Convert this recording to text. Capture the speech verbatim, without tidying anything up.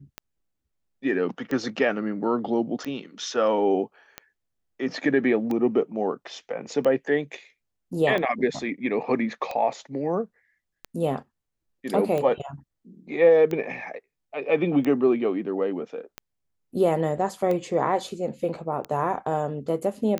you know, because again, I mean, we're a global team, so it's going to be a little bit more expensive, I think. Yeah. And obviously, you know, hoodies cost more. Yeah. You know, okay, but yeah, yeah I mean, I, I think we could really go either way with it. Yeah, no, that's very true. I actually didn't think about that. Um, they're definitely a